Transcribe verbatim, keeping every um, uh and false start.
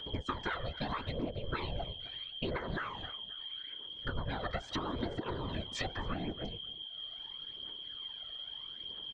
because sometimes we feel like it may be raining in our life. But remember, the storm is only temporary.